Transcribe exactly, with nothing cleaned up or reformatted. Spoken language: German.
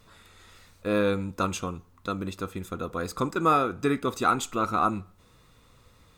ähm, dann schon. Dann bin ich da auf jeden Fall dabei. Es kommt immer direkt auf die Ansprache an.